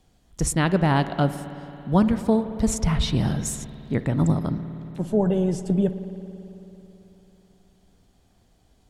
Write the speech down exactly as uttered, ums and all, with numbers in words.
to snag a bag of wonderful pistachios. You're gonna love them. For four days to be a